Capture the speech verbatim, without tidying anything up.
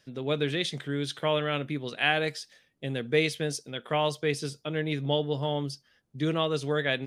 The weatherization crew is crawling around in people's attics, in their basements, in their crawl spaces, underneath mobile homes, doing all this work. I